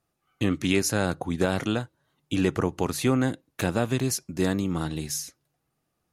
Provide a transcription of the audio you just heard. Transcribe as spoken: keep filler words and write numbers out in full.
Empieza a cuidarla y le proporciona cadáveres de animales.